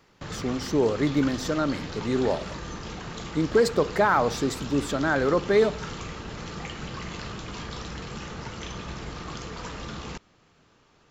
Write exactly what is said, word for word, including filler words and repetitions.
su un suo ridimensionamento di ruolo. In questo caos istituzionale europeo